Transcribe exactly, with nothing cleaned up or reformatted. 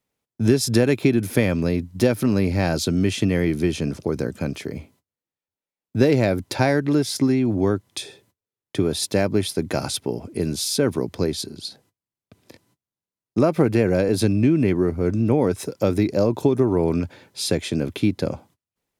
This dedicated family definitely has a missionary vision for their country. They have tirelessly worked to establish the gospel in several places. La Pradera is a new neighborhood north of the El Calderón section of Quito.